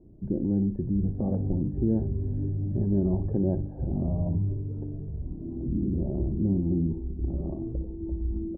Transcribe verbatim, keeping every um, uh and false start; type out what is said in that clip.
getting ready to do the solder points here, and then I'll connect um, the uh, main lead. Uh,